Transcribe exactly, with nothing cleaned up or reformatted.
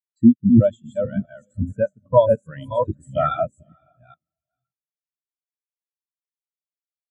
two compression straps and set the cross frames to the side.